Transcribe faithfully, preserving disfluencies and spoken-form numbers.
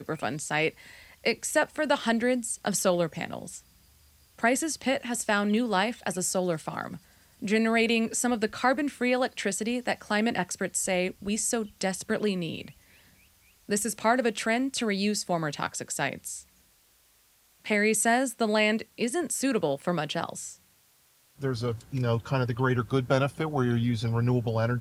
Superfund site, except for the hundreds of solar panels. Price's Pit has found new life as a solar farm, generating some of the carbon-free electricity that climate experts say we so desperately need. This is part of a trend to reuse former toxic sites. Perry says the land isn't suitable for much else. There's a, you know, kind of the greater good benefit where you're using renewable energy